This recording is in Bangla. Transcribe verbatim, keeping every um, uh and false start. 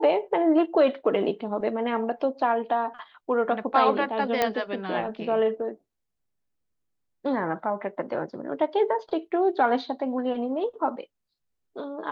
হবে, মানে লিকুইড করে নিতে হবে, মানে আমরা তো চালটা পুরোটা মানে ফুটাইনি, তার পাউডারটা জন্য দেয়া যাবে না আর কি। জলের প্রয়োজন। না না, পাউডারটা দেওয়া যাবে না, ওটাকে জাস্ট একটু জলের সাথে গুলিয়ে নিলেই হবে।